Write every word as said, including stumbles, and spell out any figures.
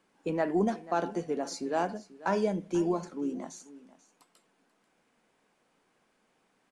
En algunas partes de la ciudad hay antiguas ruinas.